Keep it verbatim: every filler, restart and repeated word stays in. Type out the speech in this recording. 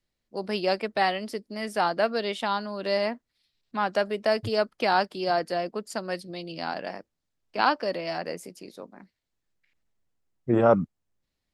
वो भैया के पेरेंट्स इतने ज्यादा परेशान हो रहे हैं, माता पिता की, अब क्या किया जाए कुछ समझ में नहीं आ रहा है। क्या करे यार ऐसी चीजों में। यार